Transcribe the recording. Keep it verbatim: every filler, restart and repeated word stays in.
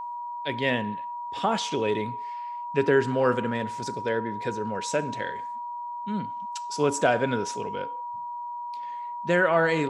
again, postulating that there's more of a demand for physical therapy because they're more sedentary. Mm. So let's dive into this a little bit. There are a